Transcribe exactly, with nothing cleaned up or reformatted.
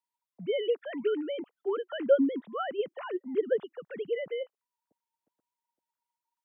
Delhi cantonment ஒரு cantonment வாரியத்தால் நிர்வகிக்கப்படுகிறது.